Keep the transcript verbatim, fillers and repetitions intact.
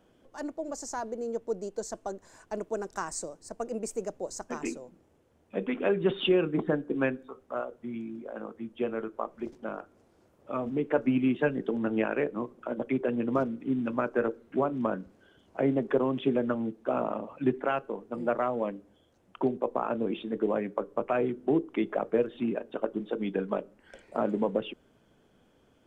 Ano pong masasabi ninyo po dito sa pag ano po ng kaso, sa pag-imbestiga po sa kaso? I think, I think I'll just share the sentiments of uh, the ano the general public na uh, may kabilisan itong nangyari, no? Uh, nakita niyo naman in a matter of one month ay nagkaroon sila ng uh, litrato ng larawan kung paano isinagawa yung pagpatay both kay Ka Percy at saka dun sa middleman. Uh, lumabas yung